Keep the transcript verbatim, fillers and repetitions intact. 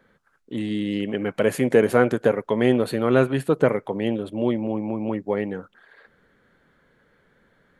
y me, me parece interesante, te recomiendo. Si no la has visto, te recomiendo, es muy, muy, muy, muy buena.